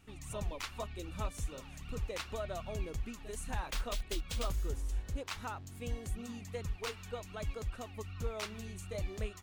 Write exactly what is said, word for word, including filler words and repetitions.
I'm a fucking hustler. Put that butter on the beat, that's how I cuff they cluckers. Hip hop fiends need that wake up like a cover girl needs that make